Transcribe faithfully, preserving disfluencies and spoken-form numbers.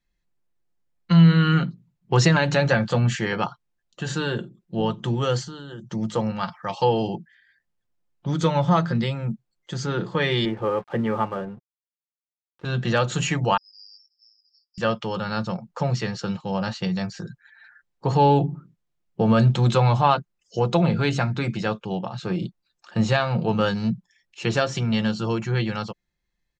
嗯，我先来讲讲中学吧。就是我读的是读中嘛，然后读中的话，肯定就是会和朋友他们就是比较出去玩比较多的那种空闲生活那些这样子。过后我们读中的话，活动也会相对比较多吧，所以很像我们学校新年的时候就会有那种。